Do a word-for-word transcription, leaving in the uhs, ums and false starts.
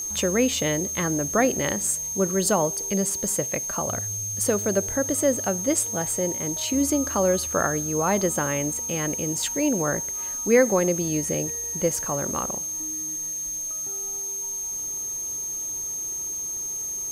saturation and the brightness would result in a specific color. So for the purposes of this lesson and choosing colors for our U I designs and in screen work, we are going to be using this color model.